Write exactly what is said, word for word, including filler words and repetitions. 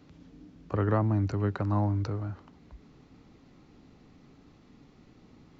программа нтв канал нтв